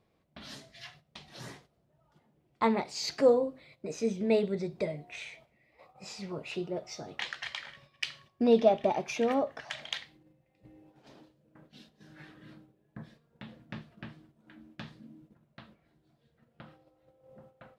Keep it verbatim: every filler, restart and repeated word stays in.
I'm at school. This is Mabel the Doge. This is what she looks like. Need to get a better chalk.